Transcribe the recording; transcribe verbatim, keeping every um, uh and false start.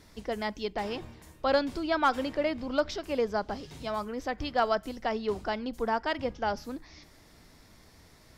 करण्यात येत आहे, परंतु या मागणीकडे दुर्लक्ष केले जात आहे। या मागणीसाठी गावातील काही युवकांनी पुढाकार घेतला असून